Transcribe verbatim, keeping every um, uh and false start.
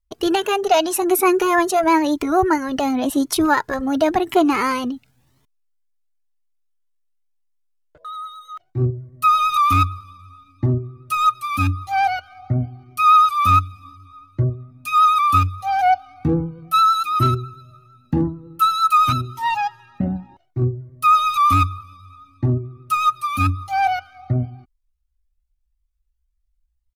Tindakan tidak disangka-sangka Iwan Comel itu mengundang reaksi cuak pemuda berkenaan.